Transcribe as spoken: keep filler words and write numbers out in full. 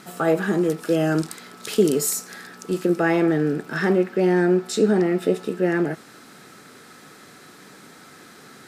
five hundred gram piece. You can buy them in one hundred gram, two hundred fifty gram, or